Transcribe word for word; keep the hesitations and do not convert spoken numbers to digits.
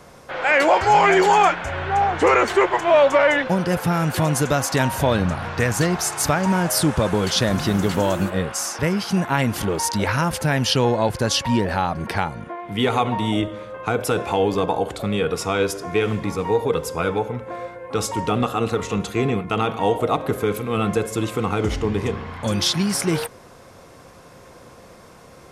Hey, what more do you want? To the Super Bowl, baby! Und erfahren von Sebastian Vollmer, der selbst zweimal Super Bowl-Champion geworden ist, welchen Einfluss die Halftime-Show auf das Spiel haben kann. Wir haben die Halbzeitpause aber auch trainiert. Das heißt, während dieser Woche oder zwei Wochen, dass du dann nach anderthalb Stunden Training und dann halt auch wird abgepfiffen und dann setzt du dich für eine halbe Stunde hin. Und schließlich